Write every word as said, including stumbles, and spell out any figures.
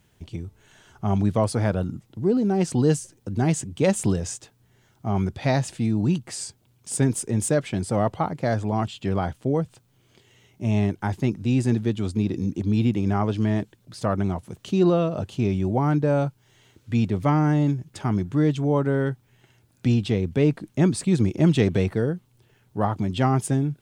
Thank you. Um, we've also had a really nice list, a nice guest list um, the past few weeks since inception. So our podcast launched July fourth. And I think these individuals needed immediate acknowledgement, starting off with Keela, Akia Uwanda, B. Divine, Tommy Bridgewater, B J Baker, M, excuse me, M J Baker, Rockman Johnson,